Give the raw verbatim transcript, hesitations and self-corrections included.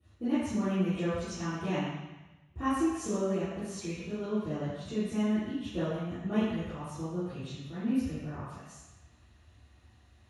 The next morning they drove to town again, passing slowly up the street of the little village to examine each building that might be a possible location for a newspaper office.